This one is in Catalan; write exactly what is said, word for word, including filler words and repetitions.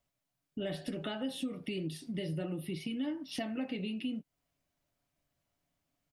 Les trucades sortints des de l'oficina sembla que vinguin...